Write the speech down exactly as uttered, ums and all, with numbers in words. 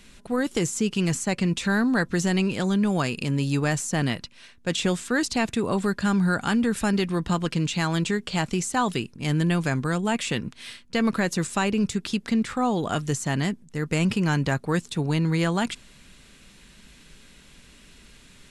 Duckworth is seeking a second term representing Illinois in the U S Senate, but she'll first have to overcome her underfunded Republican challenger Kathy Salvi in the November election. Democrats are fighting to keep control of the Senate. They're banking on Duckworth to win re-election.